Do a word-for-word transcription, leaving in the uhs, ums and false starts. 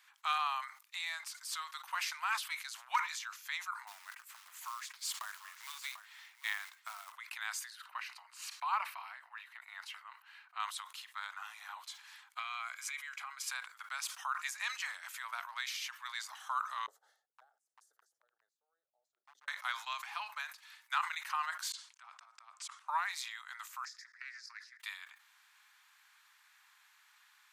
Um, and so the question last week is, what is your favorite moment from the first Spider-Man movie? And uh, we can ask these questions on Spotify, where you can answer them. Um, so keep an eye out. Uh, Xavier Thomas said the best part is M J. I feel that relationship really is the heart of I love Hellbent. Not many comics dot dot dot surprise you in the first two pages like you did.